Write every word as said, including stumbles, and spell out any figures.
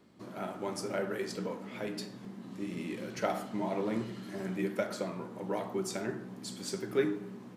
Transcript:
uh, ones that I raised about height, the uh, traffic modeling, and the effects on Rockwood Centre specifically.